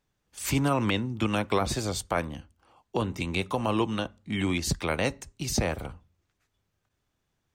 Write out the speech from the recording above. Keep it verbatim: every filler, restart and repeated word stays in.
Finalment donà classes a Espanya, on tingué com a alumne Lluís Claret i Serra.